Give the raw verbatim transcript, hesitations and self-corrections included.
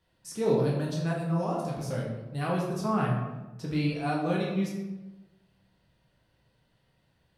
skill. I mentioned that in the last episode. Now is the time to be uh, learning new